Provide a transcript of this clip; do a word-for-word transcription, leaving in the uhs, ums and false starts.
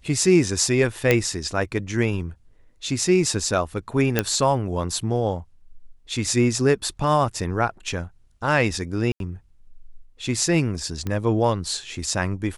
She sees a sea of faces like a dream. She sees herself a queen of song once more. She sees lips part in rapture, eyes agleam. She sings as never once she sang before.